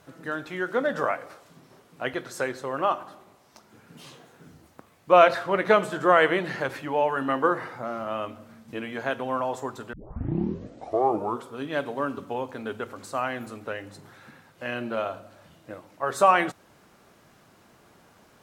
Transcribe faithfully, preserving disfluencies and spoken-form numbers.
I guarantee you're going to drive. I get to say so or not. But when it comes to driving, if you all remember, um, you know, you had to learn all sorts of different car works, but then you had to learn the book and the different signs and things. And, uh, you know, our signs